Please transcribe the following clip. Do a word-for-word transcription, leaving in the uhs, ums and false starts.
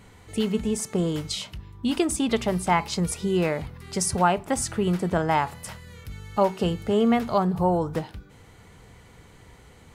Activities page. You can see the transactions here. Just swipe the screen to the left. Okay, payment on hold.